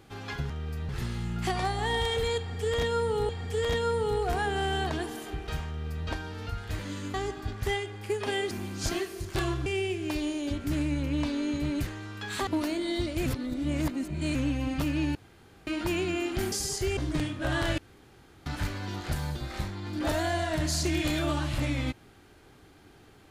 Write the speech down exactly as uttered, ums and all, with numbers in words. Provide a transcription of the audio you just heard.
قالت له توقف قدك مش شفته بيني والقلب فيه ماشي بعيد ماشي وحيد